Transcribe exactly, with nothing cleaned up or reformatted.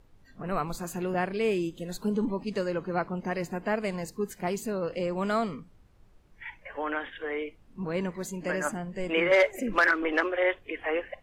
Bueno, vamos a saludarle y que nos cuente un poquito de lo que va a contar esta tarde en Escuts Kaixo. Egunon. Egunon, soy... Bueno, pues interesante. Bueno, mire, sí. bueno mi nombre es Isaías